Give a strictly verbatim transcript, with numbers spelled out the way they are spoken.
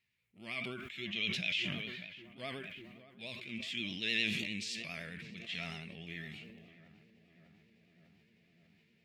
Robert Kujo-Teshma. Robert, welcome to Live Inspired with John O'Leary.